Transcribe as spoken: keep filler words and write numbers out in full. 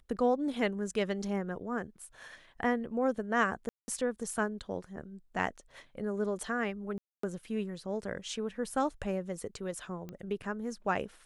The golden hen was given to him at once, and more than that, the sister of the sun told him that in a little time, when she was a few years older, she would herself pay a visit to his home and become his wife